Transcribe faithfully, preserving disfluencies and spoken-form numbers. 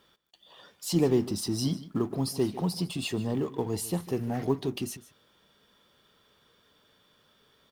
S'il avait été saisi, le Conseil constitutionnel aurait certainement retoqué cette décision.